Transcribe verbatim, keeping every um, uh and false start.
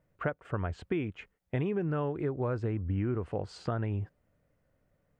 prepped for my speech, and even though it was a beautiful, sunny